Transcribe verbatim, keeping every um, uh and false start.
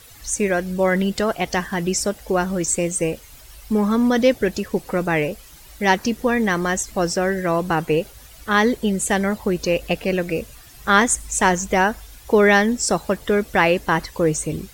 চিৰত বৰ্ণিত এটা হাদিছত কোৱা হৈছে যে মুহাম্মদে প্ৰতি শুক্ৰবাৰে ৰাতিপুৱাৰ নামাজ ফজৰৰ বাবে আল ইনছানৰ সৈতে একেলগে আছ ছাজদা কোৰাণ ছয়সত্তৰ প্ৰায়ে পাঠ কৰিছিল।